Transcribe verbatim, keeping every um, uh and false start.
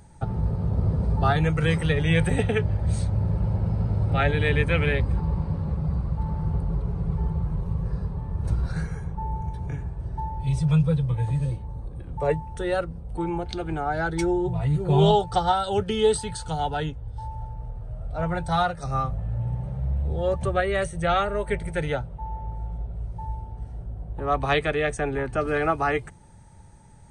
भाई ने ब्रेक ले लिए थे, भाई ने ले लिए थे ब्रेक। एसी बंद पर जब बगसी गई भाई तो यार कोई मतलब ना यार। यो भाई वो कहाँ ओडी ए सिक्स कहाँ भाई, और अपने थार कहाँ, वो तो भाई ऐसे जा रॉकेट की तरह। भाई का रिएक्शन ले तब देखना भाई।